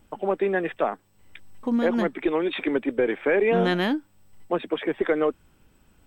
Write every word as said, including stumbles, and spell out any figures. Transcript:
ακόμα ότι είναι ανοιχτά. Έχουμε, έχουμε ναι. επικοινωνήσει και με την περιφέρεια. Ναι, ναι. Μας υποσχεθήκαν ότι